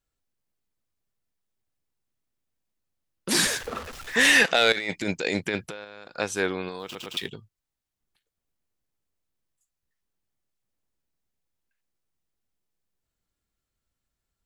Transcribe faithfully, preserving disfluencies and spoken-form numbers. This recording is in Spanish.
A ver, intenta, intenta hacer uno chilo.